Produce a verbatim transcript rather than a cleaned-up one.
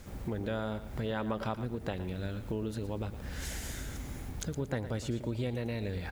เหมือนจะพยายามบังคับให้กูแต่งอย่างแล้วกูรู้สึกว่าแบบถ้ากูแต่งไปชีวิตกูเฮี้ยนแน่ๆเลยอะ